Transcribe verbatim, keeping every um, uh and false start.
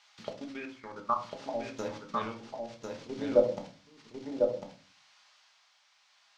Trouver sur le marché français, le français, régulièrement, régulièrement.